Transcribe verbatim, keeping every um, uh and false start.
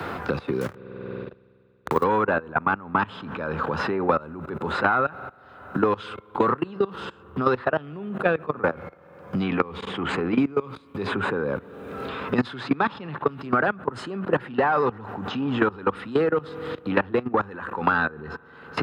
esta ciudad. Por obra de la mano mágica de José Guadalupe Posada, los corridos no dejarán nunca de correr, ni los sucedidos de suceder. En sus imágenes continuarán por siempre afilados los cuchillos de los fieros y las lenguas de las comadres.